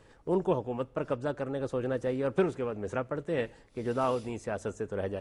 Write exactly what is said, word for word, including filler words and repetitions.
उनको हुकूमत पर कब्जा करने का सोचना चाहिए और फिर उसके बाद मिसरा पढ़ते हैं कि जुदा हो दी सियासत से तो रह जाए।